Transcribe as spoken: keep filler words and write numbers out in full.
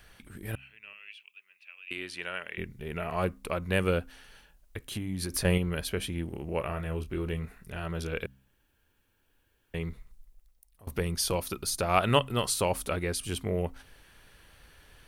you know, who knows what their mentality is. You know, it, you know, I'd I'd never accuse a team, especially what Arnell's building, um, as a team, of being soft at the start, and not not soft, I guess, just more